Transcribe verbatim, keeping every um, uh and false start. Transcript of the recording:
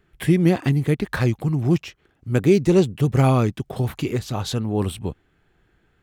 یُتھُے مےٚ انہِ گٕٹہِ كھیہ كُن وُچھ ، مے٘ گیہ دِلس دُبراے تہٕ خوفكہِ احساسن وولُس بہٕ ۔